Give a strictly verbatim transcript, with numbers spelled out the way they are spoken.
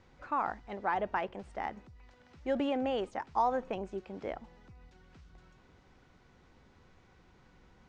car and ride a bike instead. You'll be amazed at all the things you can do.